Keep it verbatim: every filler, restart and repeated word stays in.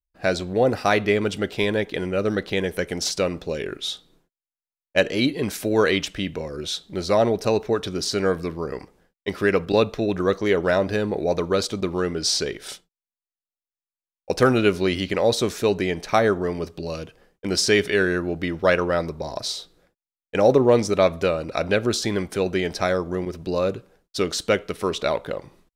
has one high damage mechanic and another mechanic that can stun players. At eight and four H P bars, Nazan will teleport to the center of the room and create a blood pool directly around him while the rest of the room is safe. Alternatively, he can also fill the entire room with blood, and the safe area will be right around the boss. In all the runs that I've done, I've never seen him fill the entire room with blood, so expect the first outcome.